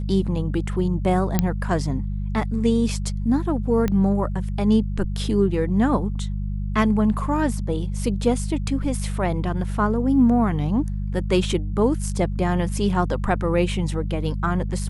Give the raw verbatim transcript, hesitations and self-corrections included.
evening between Belle and her cousin, at least not a word more of any peculiar note, and when Crosby suggested to his friend on the following morning that they should both step down and see how the preparations were getting on at the